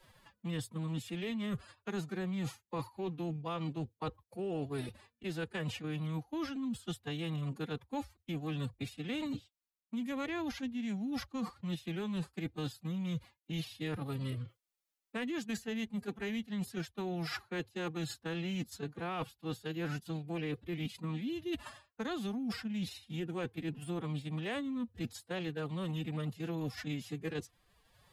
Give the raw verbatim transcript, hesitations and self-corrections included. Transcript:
местному населению, разгромив по ходу банду Подковы и заканчивая неухоженным состоянием городков и вольных поселений, не говоря уж о деревушках, населенных крепостными и сервами. Надежды советника-правительницы, что уж хотя бы столица графства содержится в более приличном виде, разрушились, едва перед взором землянина предстали давно не ремонтировавшиеся городские